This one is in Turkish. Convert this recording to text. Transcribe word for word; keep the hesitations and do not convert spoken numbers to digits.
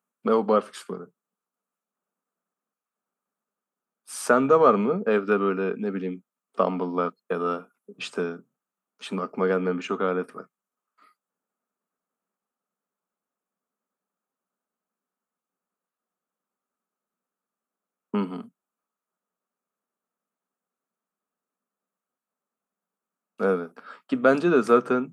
Ve o barfix böyle. Sende var mı evde böyle ne bileyim dumbbell'lar ya da işte şimdi aklıma gelmeyen birçok alet var. Hı hı. Evet. Ki bence de zaten